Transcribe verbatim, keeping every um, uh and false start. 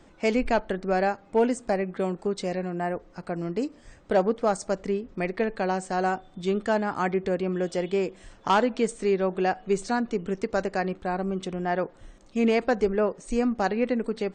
Helicopter ద్వారా police parade ground కు చేరనున్నారు. అక్కడి నుండి ప్రభుత్వ ఆసుపత్రి, మెడికల్ కళాశాల, జింకానా ఆడిటోరియంలో జరిగే ఆరోగ్యశ్రీ రోగుల విశ్రాంతి భృతి పథకాన్ని ప్రారంభించనున్నారు. ఈ నేపథ్యంలో సీఎం పర్యటనకు